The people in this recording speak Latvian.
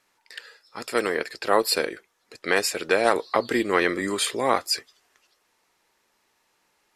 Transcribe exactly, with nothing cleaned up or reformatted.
Atvainojiet, ka traucēju, bet mēs ar dēlu apbrīnojam jūsu lāci.